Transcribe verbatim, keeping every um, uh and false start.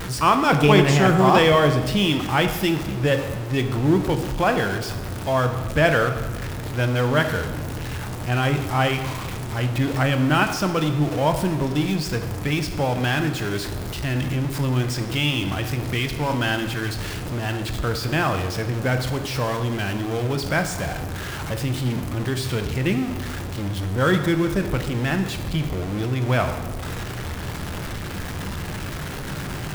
I'm not quite sure who they are as a team. I think that the group of players are better than their record. And I, I, I, do, I am not somebody who often believes that baseball managers can influence a game. I think baseball managers manage personalities. I think that's what Charlie Manuel was best at. I think he understood hitting. He was very good with it, but he managed people really well.